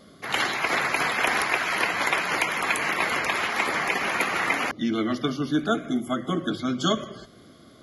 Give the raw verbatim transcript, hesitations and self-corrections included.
I la nostra societat té un factor que és el joc,